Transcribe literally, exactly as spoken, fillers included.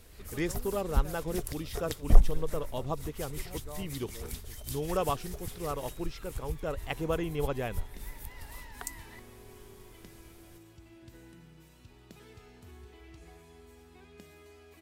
রেস্তোরাঁর রান্নাঘরে পরিষ্কার পরিচ্ছন্নতার অভাব দেখে আমি সত্যিই বিরক্ত। নোংরা বাসনপত্র আর অপরিষ্কার কাউন্টার একেবারেই নেওয়া যায় না।